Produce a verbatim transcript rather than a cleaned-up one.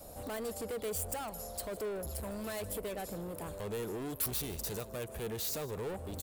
많이 기대되시죠? 저도 정말 기대가 됩니다. 어, 내일 오후 두 시 제작 발표를 시작으로